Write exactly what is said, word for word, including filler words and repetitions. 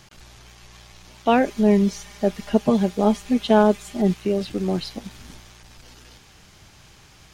Bart learns that the couple have lost their jobs and feels remorseful.